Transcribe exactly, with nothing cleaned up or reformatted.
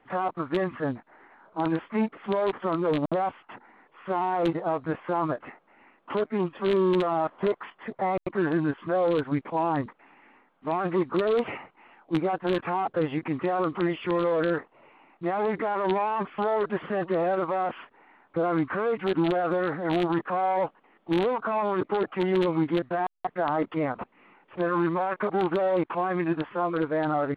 top of Vinson, on the steep slopes on the west side of the summit, clipping through uh, fixed anchors in the snow as we climbed. Vaughn did great. We got to the top, as you can tell, in pretty short order. Now we've got a long, slow descent ahead of us, but I'm encouraged with the weather, and we'll recall, we will call and report to you when we get back to high camp. It's been a remarkable day climbing to the summit of Antarctica.